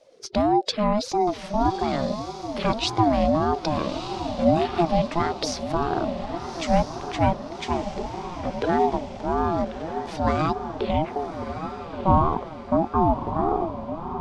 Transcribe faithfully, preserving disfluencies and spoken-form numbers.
Stone terrace in the foreground, catch the rain all day, and the heavy drops fall, drip, drip, drip, upon the broad, flat, turf wall.